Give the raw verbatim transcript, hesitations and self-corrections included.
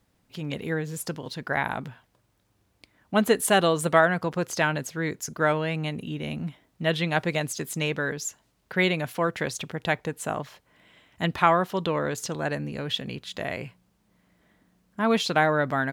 can get irresistible to grab. Once it settles, the barnacle puts down its roots, growing and eating, nudging up against its neighbors, creating a fortress to protect itself, and powerful doors to let in the ocean each day. I wish that I were a barnacle.